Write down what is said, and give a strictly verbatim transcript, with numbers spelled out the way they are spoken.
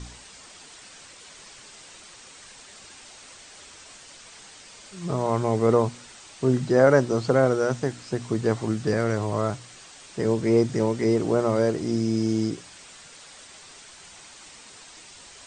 No, no, pero full chévere, entonces la verdad se, se escucha full chévere, joda. Tengo que ir, tengo que ir. Bueno, a ver, y